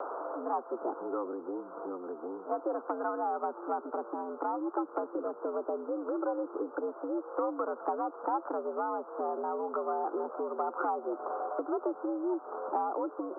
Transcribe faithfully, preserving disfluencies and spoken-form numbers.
Здравствуйте. Добрый день, добрый день. Во-первых, поздравляю вас с вашим профессиональным праздником. Спасибо, что в этот день выбрались и пришли, чтобы рассказать, как развивалась налоговая служба Абхазии. Вот в этой связи очень